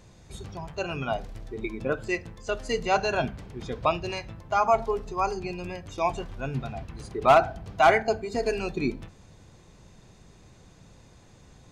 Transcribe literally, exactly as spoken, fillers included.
एक सौ चौहत्तर रन बनाए। दिल्ली की तरफ से सबसे ज्यादा रन ऋषभ पंत ने ताबड़तोड़ चौवालीस गेंदों में चौसठ रन बनाए, जिसके बाद टारगेट का पीछा करने उतरी